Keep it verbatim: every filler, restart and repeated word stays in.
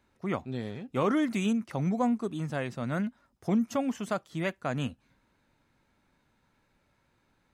고요. 네. 열흘 뒤인 경무관급 인사에서는 본총 수사 기획관이